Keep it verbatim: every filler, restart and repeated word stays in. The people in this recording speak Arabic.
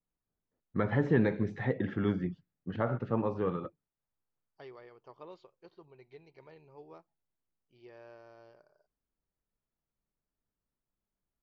ما تحس انك مستحق الفلوس دي. مش عارف انت فاهم قصدي ولا لا. ايوه ايوه، طب خلاص اطلب من الجن كمان ان هو ي...